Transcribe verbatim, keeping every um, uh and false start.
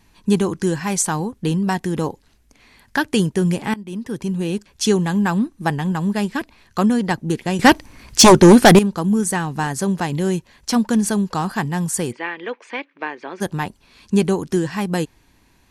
nhiệt độ từ hai mươi sáu đến ba mươi tư độ. Các tỉnh từ Nghệ An đến Thừa Thiên Huế, chiều nắng nóng và nắng nóng gay gắt, có nơi đặc biệt gay gắt. Chiều tối và đêm có mưa rào và dông vài nơi, trong cơn dông có khả năng xảy ra lốc sét và gió giật mạnh, nhiệt độ từ hai mươi bảy